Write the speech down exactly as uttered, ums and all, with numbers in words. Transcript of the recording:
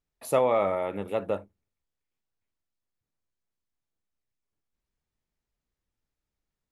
سوا نتغدى.